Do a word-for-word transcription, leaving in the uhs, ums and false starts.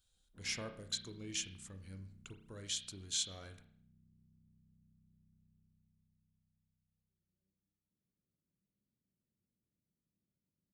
A sharp exclamation from him took Bryce to his side.